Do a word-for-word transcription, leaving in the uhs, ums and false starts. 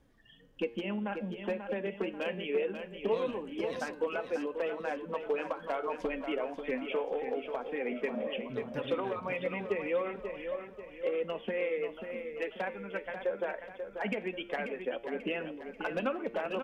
que tienen una, un césped de primer nivel, todos los días están con la pelota y una vez no pueden bajar, no pueden tirar un centro o un pase de veinte metros. Nosotros vamos en el interior, eh, no sé, desastre en nuestra cancha, o sea, hay que criticarles, o sea, porque tienen, al menos lo que están